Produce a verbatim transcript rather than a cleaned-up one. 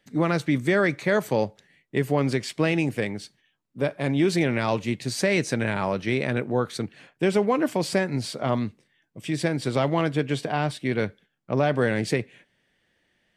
One has to be very careful if one's explaining things that, and using an analogy to say it's an analogy and it works. And there's a wonderful sentence, um, a few sentences I wanted to just ask you to elaborate on. You say,